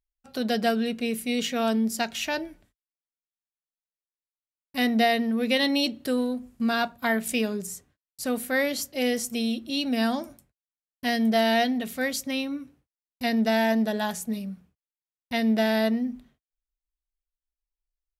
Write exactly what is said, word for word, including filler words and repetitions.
to the W P Fusion section. And then we're gonna need to map our fields. So first is the email, and then the first name, and then the last name. And then